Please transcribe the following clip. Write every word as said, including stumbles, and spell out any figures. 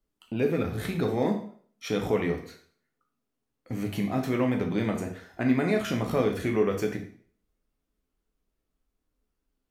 ה-level הכי גבוה שיכול להיות. וכמעט ולא מדברים על זה. אני מניח שמחר יתחילו לצאת